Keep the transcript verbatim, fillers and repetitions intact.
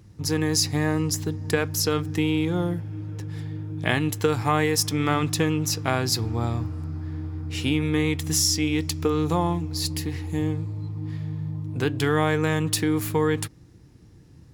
In his hands the depths of the earth, and the highest mountains as well. He made the sea, it belongs to him, the dry land too, for it